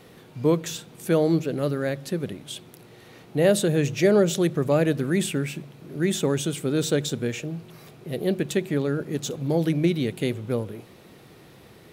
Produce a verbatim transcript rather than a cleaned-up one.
books, films, and other activities. NASA has generously provided the resource, resources for this exhibition, and in particular, its multimedia capability.